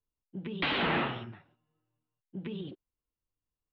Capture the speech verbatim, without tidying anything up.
B frame. B.